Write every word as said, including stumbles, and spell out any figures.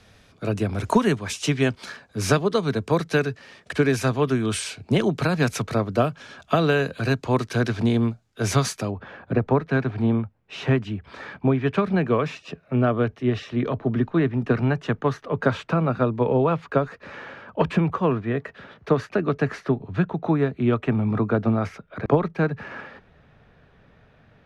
Radia Merkury, właściwie zawodowy reporter, który zawodu już nie uprawia, co prawda, ale reporter w nim został. Reporter w nim siedzi. Mój wieczorny gość, nawet jeśli opublikuje w internecie post o kasztanach albo o ławkach, o czymkolwiek, to z tego tekstu wykukuje i okiem mruga do nas reporter.